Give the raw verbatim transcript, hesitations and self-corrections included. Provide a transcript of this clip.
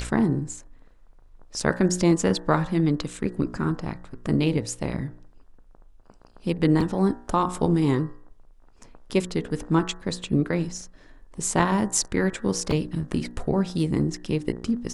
friends. Circumstances brought him into frequent contact with the natives there. A benevolent, thoughtful man, gifted with much Christian grace, the sad spiritual state of these poor heathens gave the deepest